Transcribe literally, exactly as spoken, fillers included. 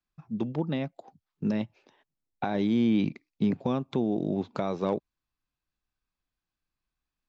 do boneco, né? Aí, enquanto o casal